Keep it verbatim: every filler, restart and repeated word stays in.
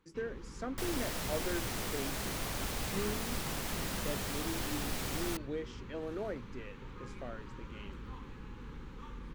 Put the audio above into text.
Is there something that other states do that maybe you, you wish Illinois did as far as the game?